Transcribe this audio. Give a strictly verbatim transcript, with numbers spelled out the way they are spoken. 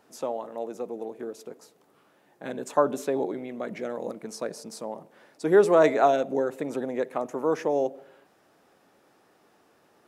and so on, and all these other little heuristics. And it's hard to say what we mean by general and concise and so on. So here's where, I, uh, where things are going to get controversial.